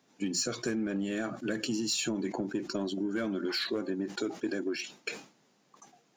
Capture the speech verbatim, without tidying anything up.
D'une certaine manière, l'acquisition des compétences gouverne le choix des méthodes pédagogiques.